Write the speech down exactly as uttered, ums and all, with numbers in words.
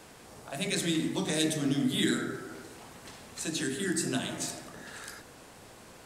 I think as we look ahead to a new year, since you're here tonight,